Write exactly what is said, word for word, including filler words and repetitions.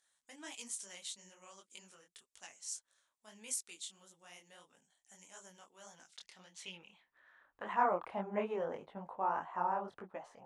When my installation in the role of invalid took place, when Miss Beecham was away in Melbourne and the other not well enough to come and see me, but Harold came regularly to inquire how I was progressing